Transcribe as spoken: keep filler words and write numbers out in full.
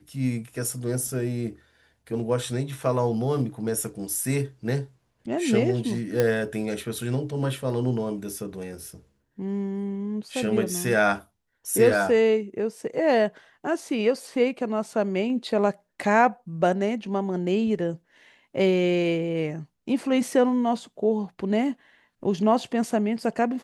que, que essa doença aí, que eu não gosto nem de falar o nome, começa com C, né? É Chamam mesmo? de. É, tem, as pessoas não estão mais falando o nome dessa doença. Hum, não Chama sabia de não. C A. Eu C A. sei, eu sei. É, assim, eu sei que a nossa mente, ela acaba, né, de uma maneira, eh, influenciando no nosso corpo, né? Os nossos pensamentos acabam